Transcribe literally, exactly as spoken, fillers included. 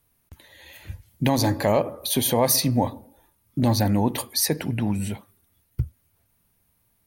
Dans un cas, ce sera six mois, dans un autre sept ou douze.